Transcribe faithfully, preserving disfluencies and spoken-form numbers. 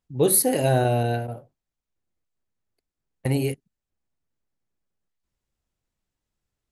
بص آه يعني